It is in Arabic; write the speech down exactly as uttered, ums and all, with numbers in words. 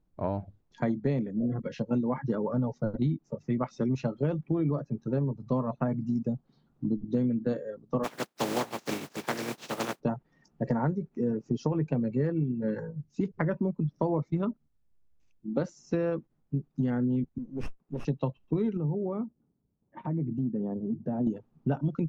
اه. هيبان لان انا هبقى شغال لوحدي او انا وفريق، ففي بحث علمي شغال طول الوقت، انت دايما بتدور على حاجه جديده، دايما دا بتدور على حاجه تطورها في في الحاجه اللي انت شغالها بتاع. لكن عندك في شغل كمجال في حاجات ممكن تتطور فيها، بس يعني مش مش التطوير اللي هو حاجه جديده يعني ابداعيه، لا ممكن